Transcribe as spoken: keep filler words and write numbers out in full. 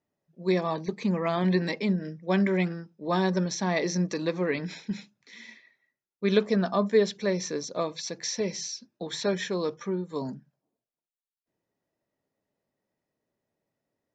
we are looking around in the inn, wondering why the Messiah isn't delivering. We look in the obvious places of success or social approval.